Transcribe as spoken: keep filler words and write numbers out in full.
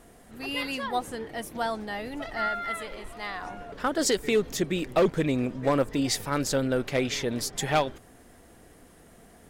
really wasn't as well known um, as it is now. How does it feel to be opening one of these fan zone locations to help